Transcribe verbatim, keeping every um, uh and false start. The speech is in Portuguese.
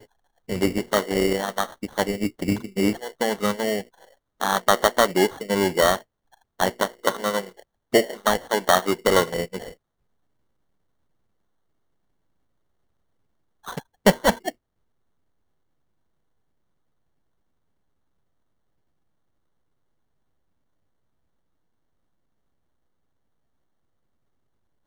em vez de fazer a massa de farinha de trigo mesmo, estão usando a batata doce no lugar. Aí está se tornando um pouco mais saudável, pelo menos.